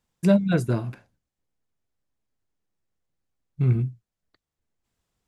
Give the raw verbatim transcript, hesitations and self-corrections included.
İzlenmezdi abi. Hı hı.